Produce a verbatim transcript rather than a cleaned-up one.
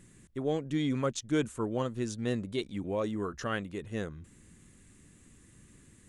It won't do you much good for one of his men to get you while you are trying to get him.